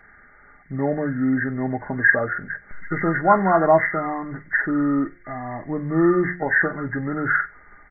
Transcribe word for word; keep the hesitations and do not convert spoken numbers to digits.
normal use and normal conversations. If there's one way that I've found to uh, remove or certainly diminish